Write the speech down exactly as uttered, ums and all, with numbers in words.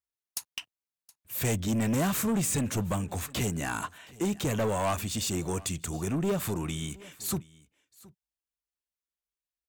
Fegi nene ya bũrũri Central Bank of Kenya ĩkĩenda wa wabici cia igoti itũgĩru rĩa bũrũri